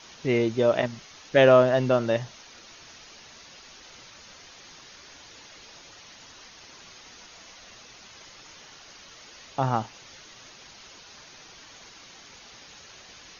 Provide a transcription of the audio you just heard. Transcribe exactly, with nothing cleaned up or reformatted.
Sí, yo, en- pero ¿en dónde? Ajá.